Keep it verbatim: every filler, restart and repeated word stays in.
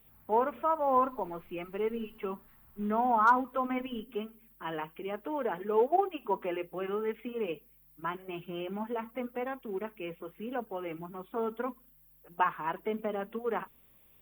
por favor, como siempre he dicho, no automediquen a las criaturas. Lo único que le puedo decir es, manejemos las temperaturas, que eso sí lo podemos nosotros, bajar temperaturas